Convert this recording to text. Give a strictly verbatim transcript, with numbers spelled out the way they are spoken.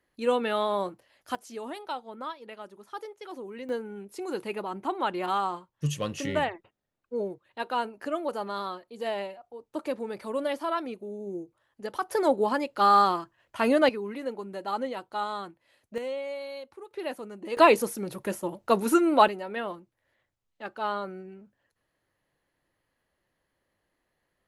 이러면 같이 여행 가거나 이래 가지고 사진 찍어서 올리는 친구들 되게 많단 말이야. 그렇지, 많지. 근데 어 약간 그런 거잖아. 이제 어떻게 보면 결혼할 사람이고 이제 파트너고 하니까 당연하게 올리는 건데 나는 약간 내 프로필에서는 내가 있었으면 좋겠어. 그러니까 무슨 말이냐면 약간